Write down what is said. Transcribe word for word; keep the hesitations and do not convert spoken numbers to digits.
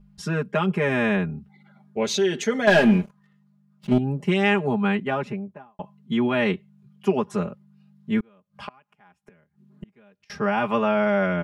是 Duncan， 我是 Truman。今天我们邀请到一位作者，一个 podcaster， 一个 traveler，